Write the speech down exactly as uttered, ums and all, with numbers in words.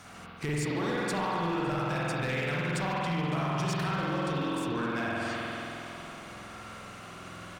Okay, so we're going to talk a little bit about that today, and I'm going to talk to you about just kind of what to look for in that.